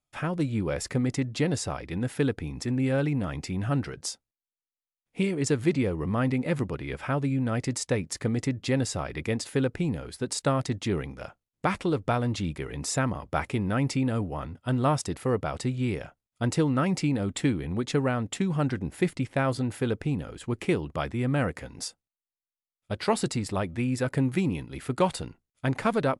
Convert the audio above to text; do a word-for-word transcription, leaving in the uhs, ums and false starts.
How the U S committed genocide in the Philippines in the early nineteen hundreds. Here is a video reminding everybody of how the United States committed genocide against Filipinos that started during the Battle of Balangiga in Samar back in nineteen oh one and lasted for about a year, until nineteen oh two, in which around two hundred fifty thousand Filipinos were killed by the Americans. Atrocities like these are conveniently forgotten and covered up